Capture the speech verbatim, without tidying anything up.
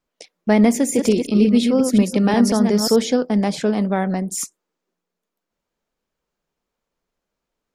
By necessity, individuals make demands on their social and natural environments.